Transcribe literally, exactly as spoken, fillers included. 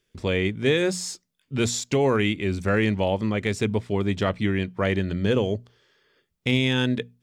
play. This, the story is very involved. And like I said before, they drop you right in the middle. And